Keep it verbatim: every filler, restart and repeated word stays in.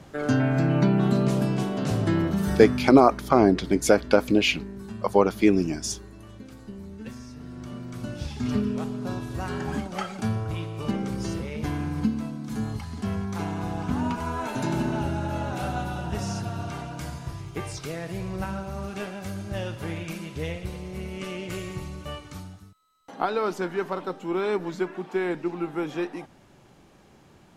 They cannot find an exact definition of what a feeling is. It's getting louder every day. Allô, c'est Vieux Farka Touré, vous écoutez W G X.